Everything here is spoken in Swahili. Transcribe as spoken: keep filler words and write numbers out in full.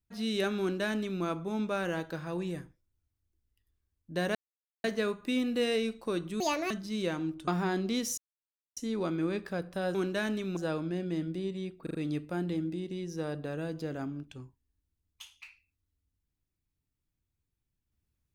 maji yamo ndani mwa bomba la kahawia. Daraja upinde iko juu ya maji ya mto. Wahandisi wameweka taa ndani za umeme mbili kwenye pande mbili za daraja la mto.